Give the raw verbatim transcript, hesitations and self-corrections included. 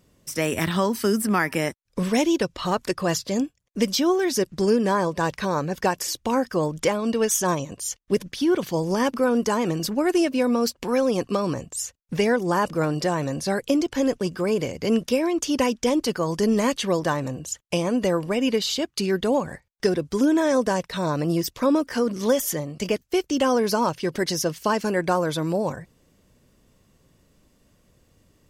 Today at Whole Foods Market. Ready to pop the question? The jewelers at Blue Nile dot com have got sparkle down to a science with beautiful lab-grown diamonds worthy of your most brilliant moments. Their lab-grown diamonds are independently graded and guaranteed identical to natural diamonds, and they're ready to ship to your door. Go to Blue Nile dot com and use promo code LISTEN to get fifty dollars off your purchase of five hundred dollars or more.